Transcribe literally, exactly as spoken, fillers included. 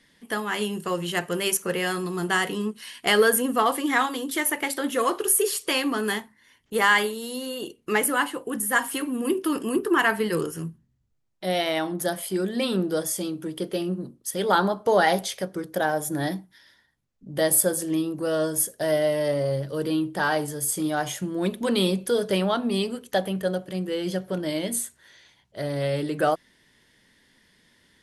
Então, aí envolve japonês, coreano, mandarim. Elas envolvem realmente essa questão de outro sistema, né? E aí, mas eu acho o desafio muito, muito maravilhoso. É um desafio lindo, assim, porque tem, sei lá, uma poética por trás, né? Dessas línguas é, orientais, assim, eu acho muito bonito. Eu tenho um amigo que está tentando aprender japonês. É, ele